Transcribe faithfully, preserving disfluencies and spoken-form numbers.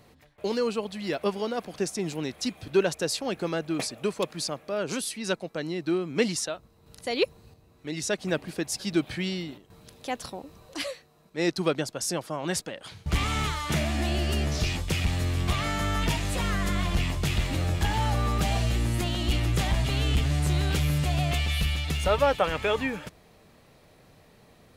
On est aujourd'hui à Œuvrenat pour tester une journée type de la station et comme à deux c'est deux fois plus sympa, je suis accompagné de Mélissa. Salut. Mélissa qui n'a plus fait de ski depuis... quatre ans. Mais tout va bien se passer, enfin on espère. Ça va, t'as rien perdu?